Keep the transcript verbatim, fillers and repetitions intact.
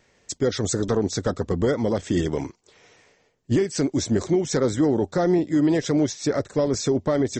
с першым сакратаром ЦК КПБ Малафеевым. Ельцин усміхнуўся, развёў рукамі, і ў мяне чамусьці адклалася ў памяці,